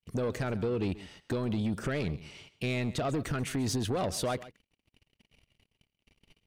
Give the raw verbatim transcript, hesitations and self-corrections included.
no accountability going to Ukraine and to other countries as well. So I